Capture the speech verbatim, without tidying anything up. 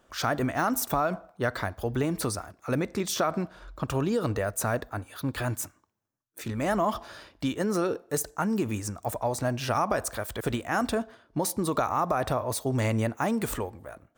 scheint im Ernstfall ja kein Problem zu sein. Alle Mitgliedstaaten kontrollieren derzeit an ihren Grenzen. Viel mehr noch, die Insel ist angewiesen auf ausländische Arbeitskräfte. Für die Ernte mussten sogar Arbeiter aus Rumänien eingeflogen werden.